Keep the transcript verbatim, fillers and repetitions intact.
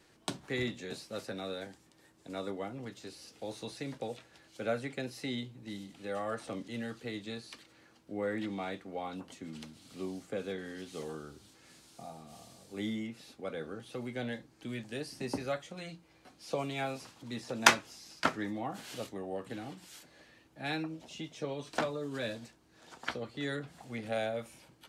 pages. That's another another one, which is also simple. But as you can see, the there are some inner pages where you might want to glue feathers or uh, leaves, whatever. So we're gonna do with this. This is actually Sonia's Bissonnette's grimoire that we're working on, and she chose color red. So here we have